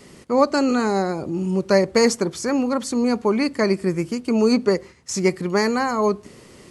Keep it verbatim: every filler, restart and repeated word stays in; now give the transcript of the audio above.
Όταν α, μου τα επέστρεψε, μου έγραψε μια πολύ καλή κριτική και μου είπε συγκεκριμένα ότι